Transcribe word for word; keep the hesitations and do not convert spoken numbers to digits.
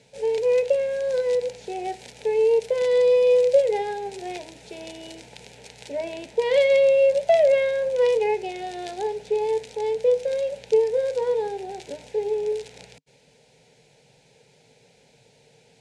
In her gallant ship, three times around went she. Three times around went her gallant ship, and she sank to the bottom of the sea.